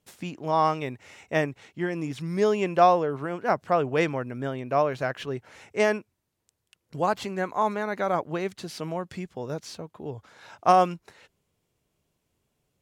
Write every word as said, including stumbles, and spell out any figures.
feet long, and and you're in these million dollar rooms, oh, probably way more than a million dollars actually, and watching them. Oh man, I got to wave to some more people. That's so cool. Um,